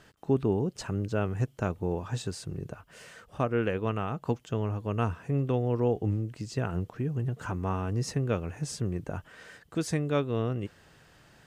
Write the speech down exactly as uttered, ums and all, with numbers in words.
고도 잠잠했다고 하셨습니다. 화를 내거나 걱정을 하거나 행동으로 옮기지 않고요. 그냥 가만히 생각을 했습니다. 그 생각은